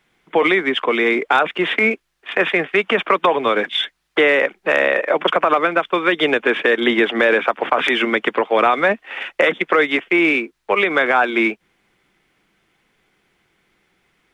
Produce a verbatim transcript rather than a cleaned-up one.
πολύ δύσκολη άσκηση σε συνθήκες πρωτόγνωρες. Και ε, όπως καταλαβαίνετε, αυτό δεν γίνεται σε λίγες μέρες, αποφασίζουμε και προχωράμε. Έχει προηγηθεί πολύ μεγάλη